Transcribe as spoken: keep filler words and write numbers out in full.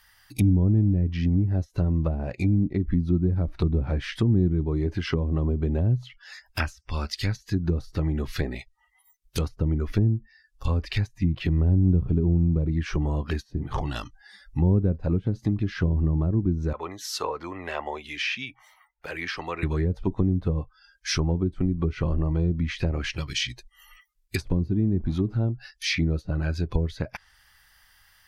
ایمان نجیمی هستم و این اپیزود هفتاد و هشتم روایت شاهنامه به نثر از پادکست داستامینوفنه. داستامینوفن پادکستی که من داخل اون برای شما قصه میخونم. ما در تلاش هستیم که شاهنامه رو به زبانی ساده و نمایشی برای شما روایت بکنیم تا شما بتونید با شاهنامه بیشتر آشنا بشید. اسپانسر این اپیزود هم شینا صنعت پارس